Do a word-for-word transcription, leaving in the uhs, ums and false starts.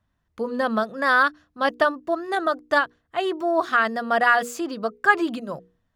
ꯄꯨꯝꯅꯃꯛꯅ ꯃꯇꯝ ꯄꯨꯝꯅꯃꯛꯇ ꯑꯩꯕꯨ ꯍꯥꯟꯅ ꯃꯔꯥꯜ ꯁꯤꯔꯤꯕ ꯀꯔꯤꯒꯤꯅꯣ?